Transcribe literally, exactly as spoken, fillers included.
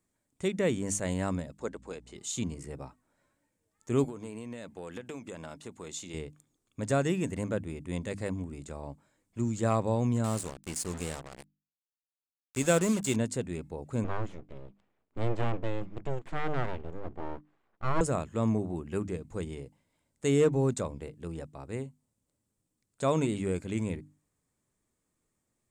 ထိတ်တိုက်ရင်ဆိုင်ရမယ့်အဖွဲ့တစ်ဖွဲ့အဖြစ်ရှိနေစေပါသူတို့ကိုနှိမ်နှင်းတဲ့အပေါ်လက်တုံ့ပြန်တာဖြစ်ဖွယ်ရှိတဲ့မကြသေးခင်သတင်းပတ်တွေအတွင်းတိုက်ခိုက်မှုတွေကြောင့်လူရာပေါင်းများစွာသေဆုံးခဲ့ရပါတယ်ဒေသတွင်းမကျေနပ်ချက်တွေအပေါ်ခွင့်ကောင်းယူပြီးငြိမ်းချမ်းပြီးမတူခါနာတဲ့လူတွေအပေါ်အားစာလွှမ်းမိုးဖို့လုပ်တဲ့အဖွဲ့ရဲ့တရေဘောကြောင့်တဲ့လုပ်ရပါပဲကျောင်းနေအရွယ်ကလေးငယ်